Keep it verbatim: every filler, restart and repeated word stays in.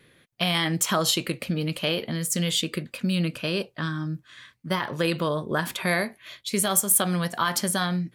until she could communicate. And as soon as she could communicate, um, that label left her. She's also someone with autism.